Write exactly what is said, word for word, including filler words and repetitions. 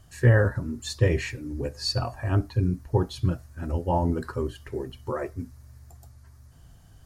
Fareham Station with Southampton, Portsmouth and along the coast towards Brighton.